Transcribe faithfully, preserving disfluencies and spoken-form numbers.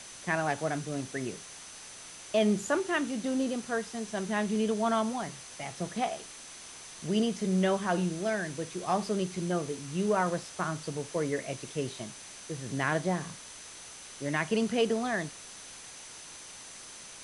kind of like what I'm doing for you. And sometimes you do need in person. Sometimes you need a one-on-one. That's okay. We need to know how you learn, but you also need to know that you are responsible for your education. This is not a job. You're not getting paid to learn.